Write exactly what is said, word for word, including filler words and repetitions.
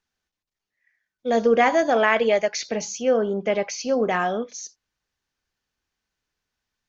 La durada de l'àrea d'expressió i interacció orals